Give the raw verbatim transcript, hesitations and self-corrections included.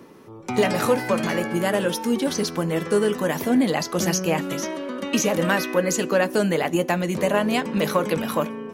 La mejor forma de cuidar a los tuyos es poner todo el corazón en las cosas que haces. Y si además pones el corazón de la dieta mediterránea, mejor que mejor.